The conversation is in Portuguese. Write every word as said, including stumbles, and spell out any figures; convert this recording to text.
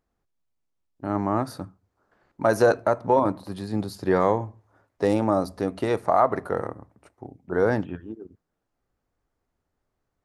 Ah, massa. Mas é, ah, bom, tu diz industrial, tem umas, tem o quê? Fábrica, tipo, grande ali?